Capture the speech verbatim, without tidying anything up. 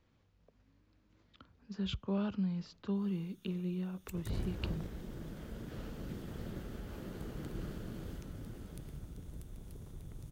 зашкварные истории илья прусикин